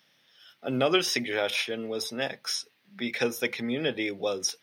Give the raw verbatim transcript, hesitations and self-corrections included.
Another suggestion was Nick's, because the community was